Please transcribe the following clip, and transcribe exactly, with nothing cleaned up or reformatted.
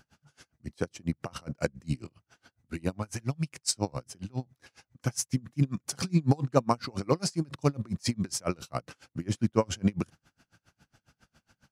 מצד שני פחד אדיר. והיא אמרה, זה לא מקצוע, זה לא, צריך ללמוד גם משהו, לא לשים את כל הביצים בסל אחד, ויש לי תואר שני